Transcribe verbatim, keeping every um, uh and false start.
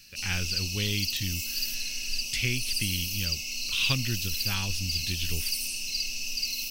as a way to take the, you know, hundreds of thousands of digital